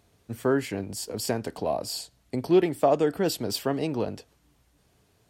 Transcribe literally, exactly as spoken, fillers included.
versions of Santa Claus, including Father Christmas from England.